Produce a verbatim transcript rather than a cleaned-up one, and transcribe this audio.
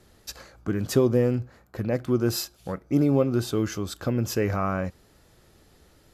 But until then, connect with us on any one of the socials. Come and say hi.